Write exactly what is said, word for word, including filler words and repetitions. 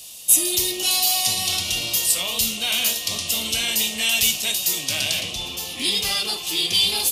するな。そんな大人になりたくない。今の君の